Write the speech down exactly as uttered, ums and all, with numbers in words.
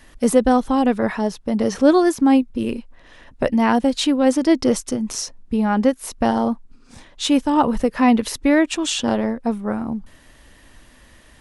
Isabel thought of her husband as little as might be, but now that she was at a distance, beyond its spell, she thought with a kind of spiritual shudder of Rome.